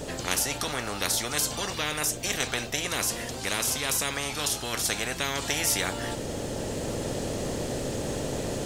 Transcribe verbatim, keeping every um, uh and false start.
así como inundaciones urbanas y repentinas. Gracias amigos por seguir esta noticia.